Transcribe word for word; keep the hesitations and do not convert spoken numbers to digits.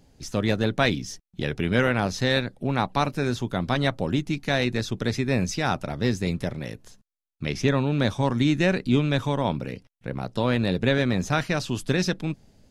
Historia del país, y el primero en hacer una parte de su campaña política y de su presidencia a través de Internet. Me hicieron un mejor líder y un mejor hombre, remató en el breve mensaje a sus trece puntos.